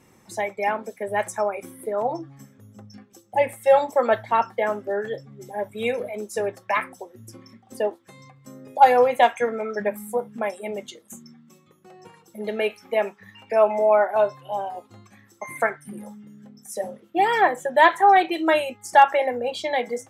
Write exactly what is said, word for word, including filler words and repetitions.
upside down because that's how I film. I film from a top-down version uh, view, and so it's backwards. So I always have to remember to flip my images and to make them go more of uh, a front view. So yeah, so that's how I did my stop animation. I just